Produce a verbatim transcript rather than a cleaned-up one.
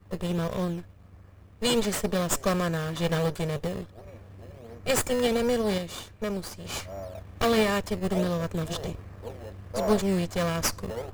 odejmal on. Vím, že jsi byla zklamaná, že na lodi nebyl. Jestli mě nemiluješ, nemusíš, ale já tě budu milovat navždy. Zbožňuji tě, lásko.